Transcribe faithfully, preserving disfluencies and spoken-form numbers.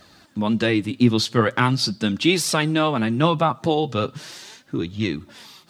One day the evil spirit answered them, Jesus I know, and I know about Paul, but who are you?